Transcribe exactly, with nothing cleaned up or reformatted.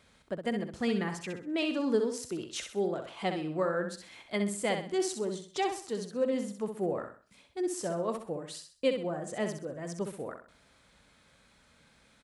But then the Playmaster made a little speech full of heavy words and said this was just as good as before. And so, of course, it was as good as before.